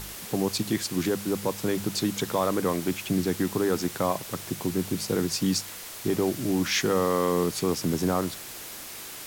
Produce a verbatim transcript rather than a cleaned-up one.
pomocí těch služeb zaplacených to celý překládáme do angličtiny z jakýkoliv jazyka a pak ty cognitive services jedou už, co zase mezinárodní